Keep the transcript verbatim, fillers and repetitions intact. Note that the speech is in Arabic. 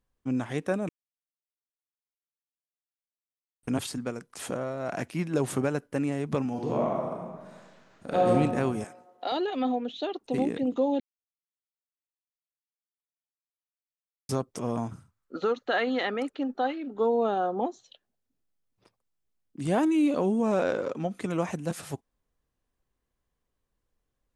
من ناحيتي انا في نفس البلد، فاكيد لو في بلد تانية هيبقى الموضوع آه، جميل قوي يعني. اه لا، ما هو مش شرط، هي ممكن جوه. بالظبط اه. زرت اي اماكن طيب جوه مصر؟ يعني هو ممكن الواحد لف في